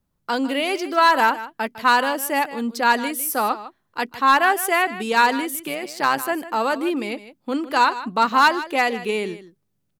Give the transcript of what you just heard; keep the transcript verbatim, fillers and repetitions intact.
अंग्रेज द्वारा अठारह सए उनचालीस सँ अठारह सए बियालीस के शासन अवधिमे हुनका बहाल कयल गेल।